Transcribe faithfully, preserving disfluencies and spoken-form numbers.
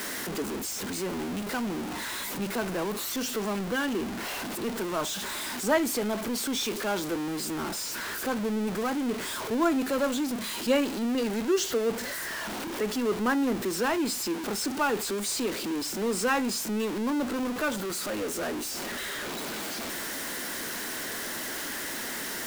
Друзья мои, никому, никогда. Вот все, что вам дали, это ваше. Зависть, она присуща каждому из нас. Как бы мы ни говорили, ой, никогда в жизни. Я имею в виду, что вот такие вот моменты зависти просыпаются, у всех есть. Но зависть не... Ну, например, у каждого своя зависть.